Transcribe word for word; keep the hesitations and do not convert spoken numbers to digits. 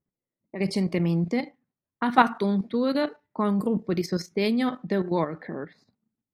Recentemente, ha fatto un tour col gruppo di sostegno The Workers.